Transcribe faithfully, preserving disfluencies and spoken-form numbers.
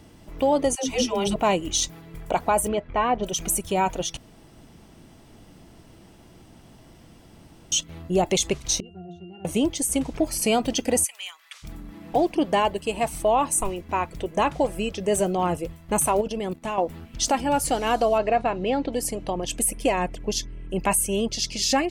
todas as regiões do país. Para quase metade dos psiquiatras que... e a perspectiva era chegar a vinte e cinco por cento de crescimento. Outro dado que reforça o impacto da covid dezenove na saúde mental está relacionado ao agravamento dos sintomas psiquiátricos em pacientes que já